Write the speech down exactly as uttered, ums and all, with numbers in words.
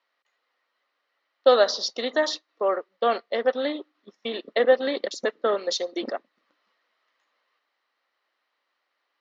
Todas escritas por Don Everly y Phil Everly excepto donde se indica.